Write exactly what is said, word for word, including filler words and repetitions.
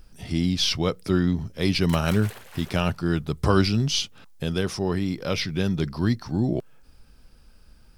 He swept through Asia Minor. He conquered the Persians, and therefore he ushered in the Greek rule.